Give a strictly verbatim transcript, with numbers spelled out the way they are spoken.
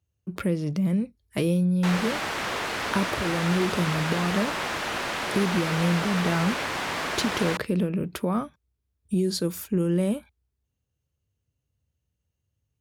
President aye nyinge Apollo Milton Obote, Idi Amin Dada, Tito Okello Lutwa, Yusuf Lule,